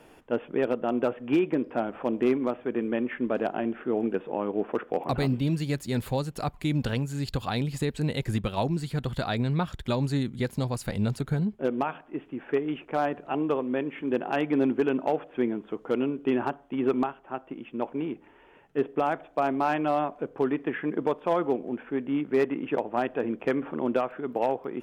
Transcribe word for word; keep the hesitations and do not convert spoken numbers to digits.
Das wäre dann das Gegenteil von dem, was wir den Menschen bei der Einführung des Euro versprochen haben. Aber indem Sie jetzt Ihren Vorsitz abgeben, drängen Sie sich doch eigentlich selbst in die Ecke. Sie berauben sich ja doch der eigenen Macht. Glauben Sie, jetzt noch was verändern zu können? Äh, Macht ist die Fähigkeit, anderen Menschen den eigenen Willen aufzwingen zu können. Den hat, diese Macht hatte ich noch nie. Es bleibt bei meiner äh, politischen Überzeugung und für die werde ich auch weiterhin kämpfen und dafür brauche ich